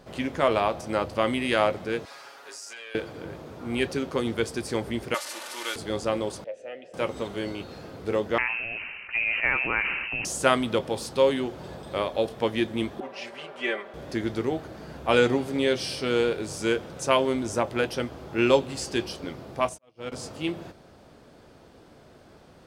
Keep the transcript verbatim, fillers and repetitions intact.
kilka lat na dwa miliardy z nie tylko inwestycją w infrastrukturę związaną z pasami startowymi, drogami, miejscami do postoju, odpowiednim udźwigiem tych dróg, ale również z całym zapleczem logistycznym, pasażerskim.